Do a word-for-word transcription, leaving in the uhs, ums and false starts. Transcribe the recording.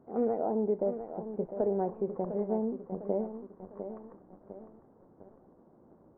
I'm not going to do this. I'm just putting my two centers in. That's it.